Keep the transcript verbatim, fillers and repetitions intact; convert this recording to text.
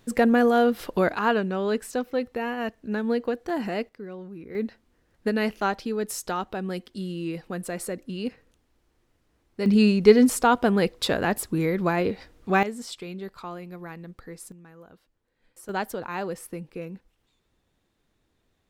gun, my love, or I don't know, like stuff like that. And I'm like, what the heck? Real weird. Then I thought he would stop. I'm like, E. Once I said E. Then he didn't stop. I'm like, ch, that's weird. Why, why is a stranger calling a random person my love? So that's what I was thinking.